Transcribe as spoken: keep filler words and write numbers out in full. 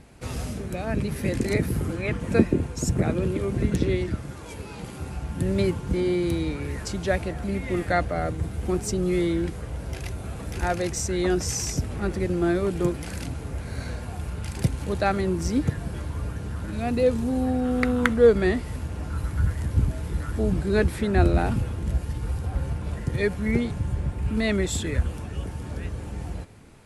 Là, il fait très frais, Scaloni est obligé de mettre petit jacket pour capable continuer avec séance entraînement. Donc, Otamendi, rendez-vous demain pour grande finale là. Et puis, mes messieurs.